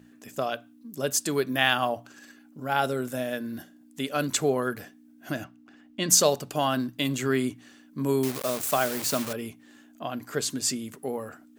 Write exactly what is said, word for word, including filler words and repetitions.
They thought, let's do it now rather than the untoward well, insult upon injury move of firing somebody on Christmas Eve or